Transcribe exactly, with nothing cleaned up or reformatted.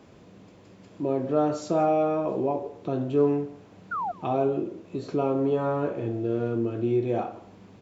Madrasah Wak Tanjong Al Islamiah and The Madeira